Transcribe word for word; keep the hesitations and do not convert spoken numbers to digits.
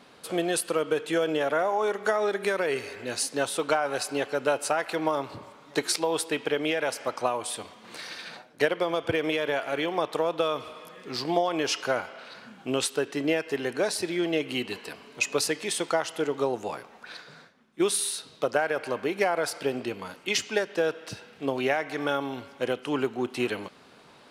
Ministro, bet jo nėra, o ir gal ir gerai, nes nesu gavęs niekada atsakymą, tikslaus tai premjerės paklausiu. Gerbiama premjerė, ar jums atrodo žmoniška nustatinėti ligas ir jų negydyti? Aš pasakysiu, ką aš turiu galvoj. Jūs padarėt labai gerą sprendimą, išplėtėt naujagimiam retų ligų tyrimą.